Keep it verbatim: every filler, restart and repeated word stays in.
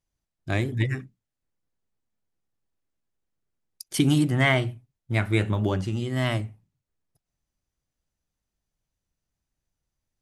Đấy, đấy. Chị nghĩ thế này, nhạc Việt mà buồn chị nghĩ thế này.